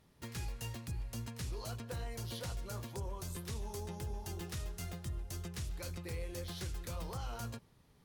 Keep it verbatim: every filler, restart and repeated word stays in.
Глотаем жадно воздух, в коктейле шоколад.